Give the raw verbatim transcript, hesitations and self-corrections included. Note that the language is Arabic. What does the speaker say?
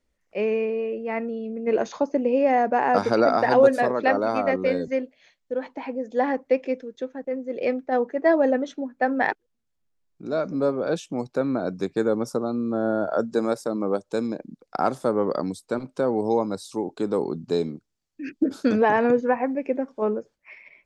إيه يعني من الاشخاص اللي هي بقى أح لا بتحب احب اول ما اتفرج افلام عليها جديدة على تنزل تروح تحجز لها التيكت وتشوف هتنزل امتى وكده، ولا مش مهتمة؟ لا، ما بقاش مهتم قد كده مثلا. آه، قد مثلا ما بهتم. عارفة، ببقى مستمتع وهو مسروق كده قدامي. لا انا مش بحب كده خالص.